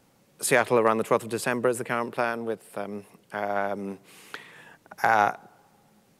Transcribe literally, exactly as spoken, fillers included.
Seattle around the twelfth of December is the current plan, with um, um, uh,